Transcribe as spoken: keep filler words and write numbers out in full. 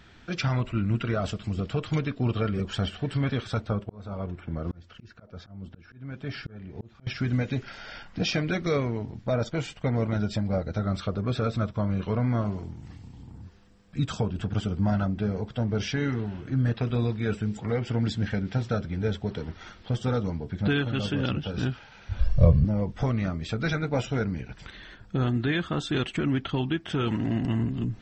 და ჩამოთვლილი ნუტრი εκατს ოთხმოცდათოთხმეტი, კურდღელი ექვსას თხუთმეტი, ხსათთავად ყველას აღარ ვუთვლი, მაგრამ ეს თხის კატა სამოცდაშვიდმეტი, შველი ოთხმოცდაშვიდმეტი და შემდეგ პარასკევს თქვენ ორგანიზაციამ გააკეთა განცხადება, სადაც ნათქვამი იყო, რომ ითხოვდით უпроსტად მანამდე ოქტომბერში იმ მეთოდოლოგიას თუ იმ კვლევებს, რომლის მიხედვითაც დადგინდა ეს კვოტები. ხო სწორად ვამბობ, იქნება ფონი ამისა და შემდეგ პასუხი ვერ მიიღეთ. დიახ, ასე არ ჩვენ ვითხოვდით